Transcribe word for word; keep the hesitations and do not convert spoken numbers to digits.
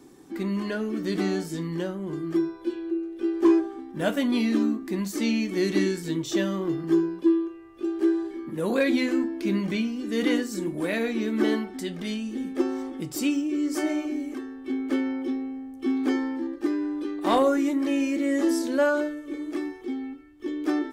can know that isn't known, nothing you can see that isn't shown, nowhere you can be that isn't where you're meant to be. It's easy, all you need is love.